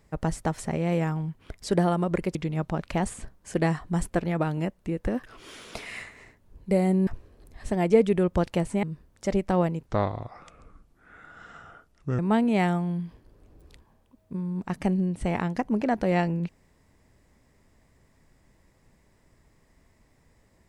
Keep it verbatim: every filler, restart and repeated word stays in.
beberapa staff saya yang sudah lama berkecimpung di dunia podcast, sudah masternya banget gitu. Dan sengaja judul podcastnya Cerita Wanita. Memang yang hmm, akan saya angkat mungkin atau yang